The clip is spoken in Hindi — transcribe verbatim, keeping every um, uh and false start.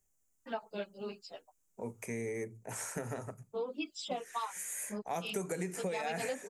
लॉक कर दो रोहित शर्मा। ओके। रोहित शर्मा। आप ओके। तो गलित तो हो क्या मैं यार। गलत